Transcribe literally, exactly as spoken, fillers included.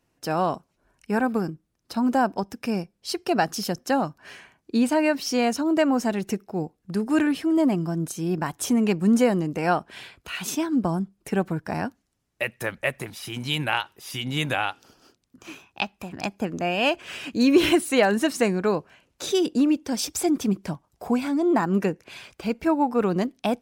여러분, 정답 어떻게 쉽게 맞히셨죠? 이상엽 씨의 성대모사를 듣고 누구를 흉내낸 건지 맞히는 게 문제였는데요. 다시 한번 들어볼까요? 애템 애템 신이나 신이나 애템 애템 네. 이비에스 연습생으로 키 이 미터 십 센티미터 고향은 남극, 대표곡으로는